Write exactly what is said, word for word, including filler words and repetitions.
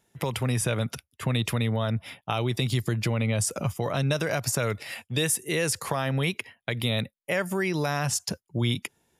April twenty-seventh, twenty twenty-one. Uh, we thank you for joining us for another episode. This is Crime Week. Again, every last week